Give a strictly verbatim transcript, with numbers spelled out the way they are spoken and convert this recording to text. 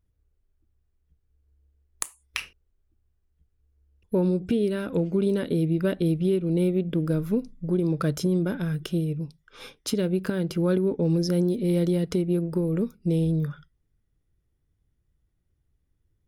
Omupiira ogulina ebiba ebyeru n'ebiddugavu guli mu katimba akeeru. Kirabika nti waliwo omuzannyi eyali ateebye ggoolo n'enywa.